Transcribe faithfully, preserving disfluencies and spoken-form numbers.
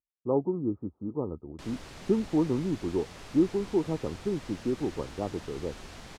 老公也是习惯了独居，生活能力不弱，结婚后他想正式接过管家的责任。